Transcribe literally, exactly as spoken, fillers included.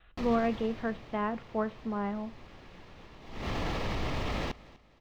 Laura gave her sad, forced smile.